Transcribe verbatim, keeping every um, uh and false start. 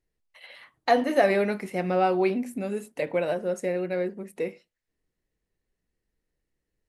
Antes había uno que se llamaba Wings, no sé si te acuerdas o si alguna vez fuiste.